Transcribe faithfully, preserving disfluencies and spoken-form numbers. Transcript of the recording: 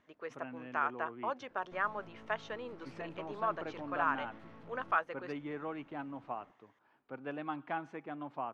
di questa puntata. Oggi parliamo di fashion industry e di moda circolare, una fase per degli errori che hanno fatto, per delle mancanze che hanno fatto.